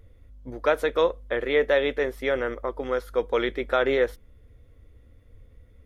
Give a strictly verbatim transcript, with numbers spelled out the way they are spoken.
Bukatzeko, errieta egiten zion emakumezko politikari hezurra.